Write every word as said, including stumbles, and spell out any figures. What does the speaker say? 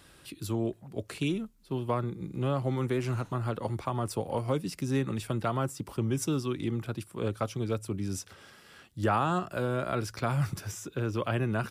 so okay. So waren, ne, Home Invasion hat man halt auch ein paar Mal so häufig gesehen und ich fand damals die Prämisse so eben, hatte ich äh, gerade schon gesagt, so dieses Ja, äh, alles klar, dass äh, so eine Nacht